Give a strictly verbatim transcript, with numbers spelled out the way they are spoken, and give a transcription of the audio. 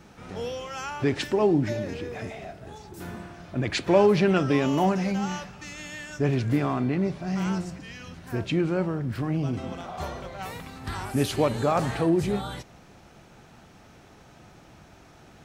The explosion is at hand. An explosion of the anointing that is beyond anything that you've ever dreamed of. And it's what God told you.